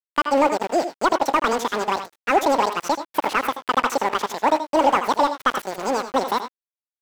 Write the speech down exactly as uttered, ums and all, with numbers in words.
Так и многие другие, я предпочитал поменьше о ней говорить. А лучше не говорить вообще, сокрушался, когда почитывал прошедшие годы и наблюдал в зеркале старческие изменения на лице.